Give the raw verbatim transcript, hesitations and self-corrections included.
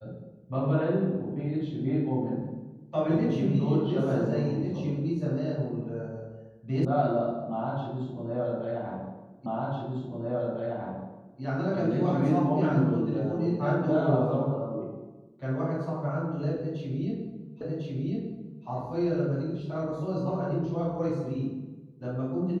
بابا لاند وفي اتش بي اومن. طب الاتش الاتنين بي دول شبه لسه زي البورد الاتش بالظبط. بي زمان وال بي- لا لا، ما عادش فيه سخونيه ولا في اي حاجه. ما عادش فيه سخونيه ولا في اي حاجه. يعني انا كان في الاتش واحد بي صاحبي الاومن عنده وال- تليفون ات- والفايف عنده ده ظابطه قوي. كان واحد صاحبي عنده لاب اتش بي اتش بي حرفيا لما تيجي تشتغل، بس هو اصدار قديم شويه كوره ثلاثة. لما كنت